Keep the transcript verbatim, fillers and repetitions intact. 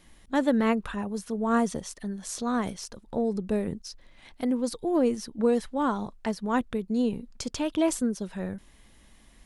Mother Magpie was the wisest and the slyest of all the birds, and it was always worth while, as Whitebird knew, to take lessons of her.